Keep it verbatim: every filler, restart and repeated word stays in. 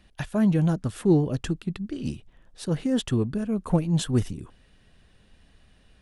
I find you're not the fool I took you to be, so here's to a better acquaintance with you."